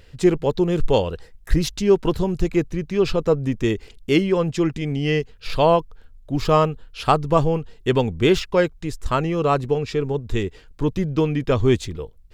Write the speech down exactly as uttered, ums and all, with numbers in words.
এর পতনের পর খ্রিষ্টীয় প্রথম থেকে তৃতীয় শতাব্দীতে এই অঞ্চলটি নিয়ে শক, কুষাণ, সাতবাহন এবং বেশ কয়েকটি স্থানীয় রাজবংশের মধ্যে প্রতিদ্বন্দ্বিতা হয়েছিল।